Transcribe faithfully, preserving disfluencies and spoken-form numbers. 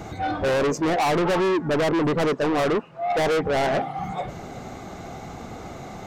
और इसमें आड़ू का भी बाजार में दिखा देता हूँ, आड़ू क्या रेट रहा है।